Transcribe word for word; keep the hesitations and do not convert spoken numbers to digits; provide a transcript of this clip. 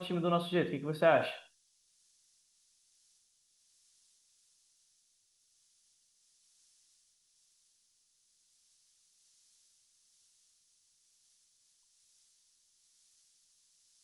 time do nosso jeito. O que que você acha?